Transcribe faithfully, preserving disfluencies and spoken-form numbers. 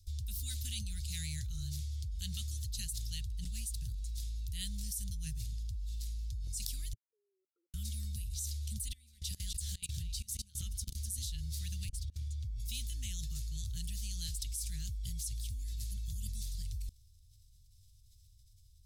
Before putting your carrier on, unbuckle the chest clip and waist belt, then loosen the webbing. Secure the around your waist. Consider your child's height when choosing the optimal position for the waist belt. Feed the male buckle under the elastic strap and secure with an audible click.